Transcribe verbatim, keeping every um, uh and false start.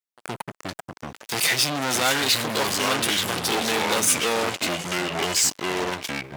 Da kann ich Ihnen nur sagen, ich gucke auch so manche Produkte, das, äh